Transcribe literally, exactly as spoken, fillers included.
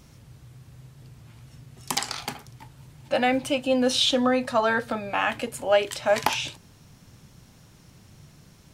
Then I'm taking this shimmery color from MAC, it's Light Touch.